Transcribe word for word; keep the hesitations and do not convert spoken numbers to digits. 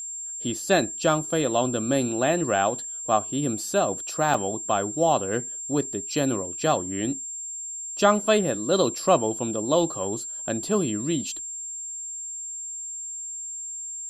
He sent Zhang Fei along the main land route, while he himself traveled by water with the general Zhao Yun. Zhang Fei had little trouble from the locals until he reached